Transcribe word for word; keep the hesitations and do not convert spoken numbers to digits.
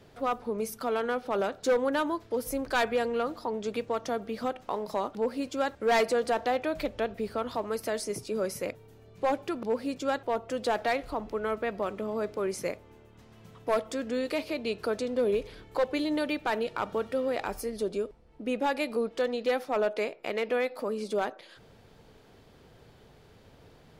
হোৱা ভূমিস্খলনৰ ফলত যমুনামুখ পশ্চিম কাৰ্বি আংলং সংযোগী পথৰ বৃহৎ অংশ বহি যোৱাত ৰাইজৰ যাতায়াতৰ ক্ষেত্ৰত ভীষণ সমস্যাৰ সৃষ্টি হৈছে। পথটো বহি যোৱাত পথটো যাতায়াত সম্পূৰ্ণৰূপে বন্ধ হৈ পৰিছে। পথটোৰ দুয়োকাষে দীৰ্ঘদিন ধৰি কপিলী নদীৰ পানী আবদ্ধ হৈ আছিল যদিও বিভাগে গুৰুত্ব নিদিয়াৰ ফলতে এনেদৰে খহি যোৱাত